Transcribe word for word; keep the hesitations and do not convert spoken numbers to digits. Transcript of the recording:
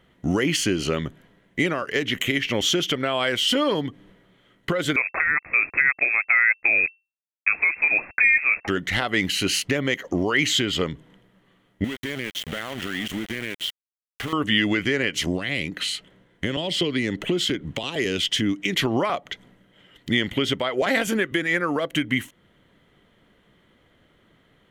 racism in our educational system. Now, I assume President having systemic racism within its boundaries, within its purview, within its ranks, and also the implicit bias to interrupt the implicit bias. Why hasn't it been interrupted before?